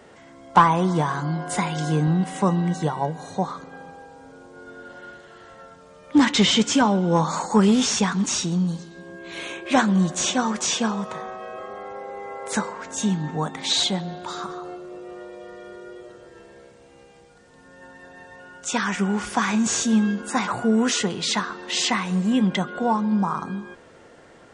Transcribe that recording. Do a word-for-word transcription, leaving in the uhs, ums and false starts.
白杨在迎风摇晃，那只是叫我回想起你，让你悄悄地走进我的身旁。假如繁星在湖水上闪映着光芒，